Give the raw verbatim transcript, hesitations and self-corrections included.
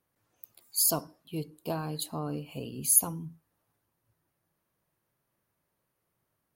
十月芥菜起心